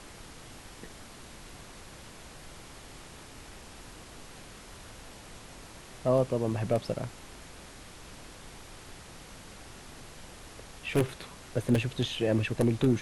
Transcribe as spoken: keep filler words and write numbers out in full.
اه طبعا بحبها بصراحة. شفته بس ما شفتش، ما شو كملتوش.